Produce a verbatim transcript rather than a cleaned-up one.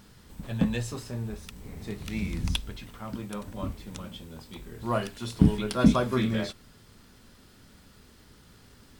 And then this will send this to these, but you probably don't want too much in the speakers. Right, just a little bit. That's like bringing these.